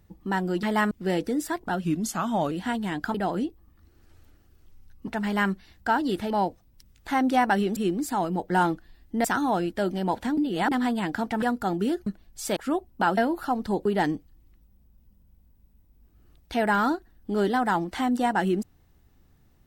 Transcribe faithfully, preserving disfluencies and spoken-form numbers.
mà người hai mươi lăm về chính sách bảo hiểm xã hội hai nghìn không trăm đổi. một trăm hai mươi lăm. Có gì thay một? Tham gia bảo hiểm hiểm xã hội một lần, nên xã hội từ ngày một tháng nghĩa năm hai nghìn không trăm dân cần biết sẽ rút bảo nếu không thuộc quy định. Theo đó, người lao động tham gia bảo hiểm